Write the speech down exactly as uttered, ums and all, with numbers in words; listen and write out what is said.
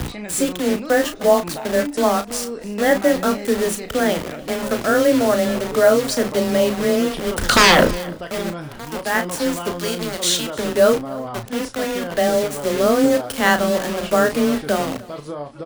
Seeking fresh walks for their flocks led them up to this plain, and from early morning the groves had been made ringed with cars. The baxes, the bleating of sheep and goat, the tinkling of bells, the lowing of cattle, and the barking of dogs.